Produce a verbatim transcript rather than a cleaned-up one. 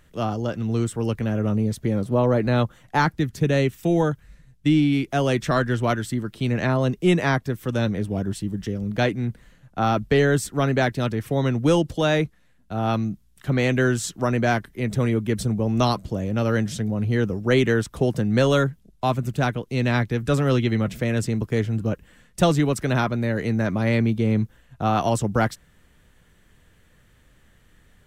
uh, letting them loose. We're looking at it on E S P N as well right now. Active today for the L A Chargers wide receiver Keenan Allen. Inactive for them is wide receiver Jalen Guyton. Uh, Bears running back Deontay Foreman will play. Um, Commanders running back Antonio Gibson will not play. Another interesting one here, the Raiders, Colton Miller, offensive tackle, inactive. Doesn't really give you much fantasy implications, but tells you what's going to happen there in that Miami game. Uh, also, Braxton